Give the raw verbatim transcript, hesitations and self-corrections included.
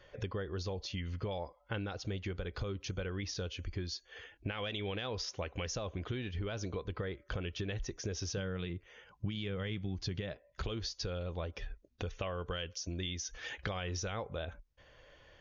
the great results you've got. And that's made you a better coach, a better researcher, because now anyone else, like myself included, who hasn't got the great kind of genetics necessarily, we are able to get close to like the thoroughbreds and these guys out there.